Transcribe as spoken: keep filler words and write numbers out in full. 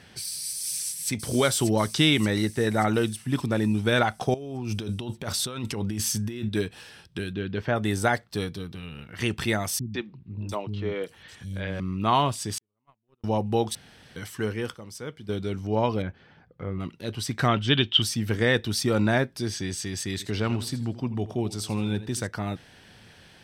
ses prouesses au hockey, mais il était dans l'œil du public ou dans les nouvelles à cause de d'autres personnes qui ont décidé de, de, de, de faire des actes de, de répréhensibles. Donc, euh, euh, non, c'est, c'est vraiment beau de voir Bogues fleurir comme ça, puis de, de le voir euh, euh, être aussi candide, être aussi vrai, être aussi honnête. C'est, c'est, c'est ce que j'aime aussi de beaucoup de Boko. Son honnêteté, sa candidité.